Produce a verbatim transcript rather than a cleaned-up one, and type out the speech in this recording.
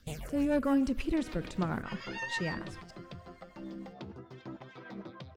So you are going to Petersburg tomorrow? She asked.